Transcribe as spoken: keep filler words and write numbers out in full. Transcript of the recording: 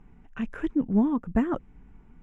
I couldn't walk about